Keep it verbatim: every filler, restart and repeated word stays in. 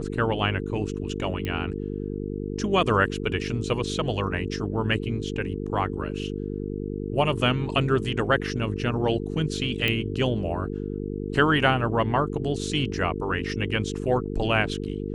Carolina coast was going on, two other expeditions of a similar nature were making steady progress. One of them, under the direction of General Quincy A. Gilmore, carried on a remarkable siege operation against Fort Pulaski,